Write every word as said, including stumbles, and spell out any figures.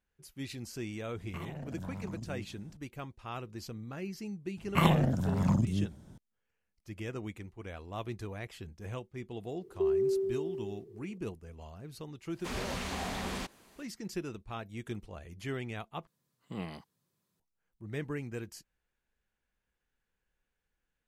It's Vision C E O here with a quick invitation to become part of this amazing beacon of hope called Vision. Together we can put our love into action to help people of all kinds build or rebuild their lives on the truth of God. Please consider the part you can play during our up... Hmm. Remembering that it's